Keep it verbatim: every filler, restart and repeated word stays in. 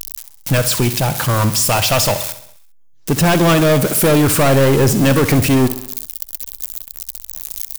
netsuite.com slash hustle. The tagline of Failure Friday is never confuse